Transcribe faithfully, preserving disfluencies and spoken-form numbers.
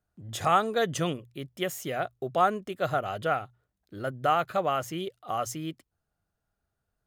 झाङ्गझुङ्ग् इत्यस्य उपान्तिकः राजा लद्दाखवासी आसीत्।